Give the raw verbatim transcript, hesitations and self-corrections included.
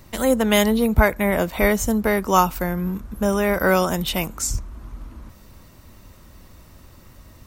Currently the managing partner of Harrisonburg law firm Miller, Earle and Shanks.